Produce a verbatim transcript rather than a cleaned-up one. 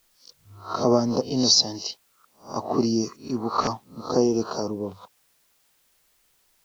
Kabanda Innocent akuriye Ibuka mu karere ka Rubavu